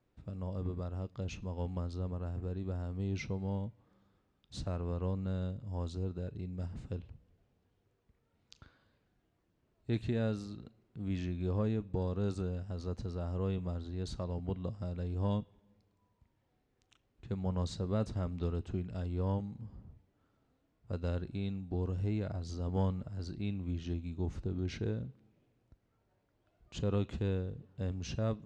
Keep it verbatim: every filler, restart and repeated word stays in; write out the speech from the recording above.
و نائب برحقش مقام معظم رهبری و همه شما سروران حاضر در این محفل. یکی از ویژگی های بارز حضرت زهرای مرضیه سلام الله علیها که مناسبت هم داره تو این ایام و در این برهه از زمان از این ویژگی گفته بشه، چرا که امشب